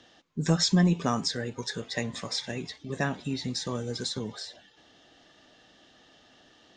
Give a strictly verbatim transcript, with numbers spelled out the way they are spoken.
Thus many plants are able to obtain phosphate without using soil as a source.